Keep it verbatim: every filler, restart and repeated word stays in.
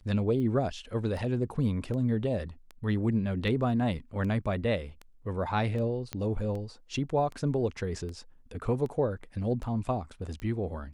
Then away he rushed, over the head of the queen, killing her dead, where you wouldn't know day by night or night by day, over high hills, low hills, sheep walks and bullock traces, the cove of Cork, and old Tom Fox with his bugle horn.